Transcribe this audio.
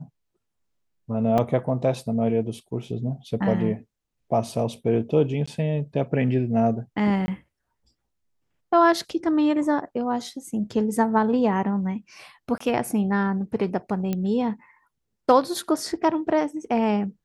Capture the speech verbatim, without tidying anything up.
Mas não é o que acontece na maioria dos cursos, né? Você É, pode passar os períodos todinhos sem ter aprendido nada. é. Eu acho que também eles, a- eu acho assim, que eles avaliaram, né? Porque assim, na, no período da pandemia, todos os cursos ficaram presen- é,